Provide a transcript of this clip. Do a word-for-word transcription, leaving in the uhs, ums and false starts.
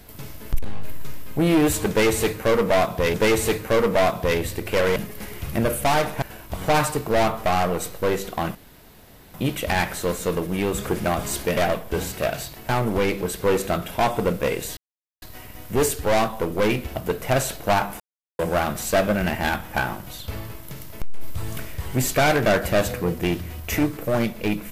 We used the basic protobot base, basic protobot base to carry it, and the five a plastic lock bar was placed on each axle so the wheels could not spin out this test. Pound weight was placed on top of the base. This brought the weight of the test platform to around seven and a half pounds. We started our test with the two point eight